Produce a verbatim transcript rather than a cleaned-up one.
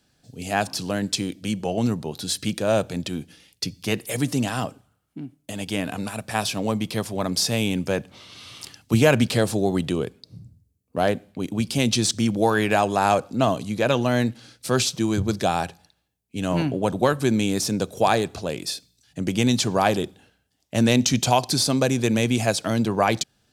We have to learn to be vulnerable, to speak up, and to to get everything out. Hmm. And again, I'm not a pastor. I want to be careful what I'm saying, but we got to be careful where we do it, right? We we can't just be worried out loud. No, you got to learn first to do it with God. You know, hmm. what worked with me is in the quiet place and beginning to write it, and then to talk to somebody that maybe has earned the right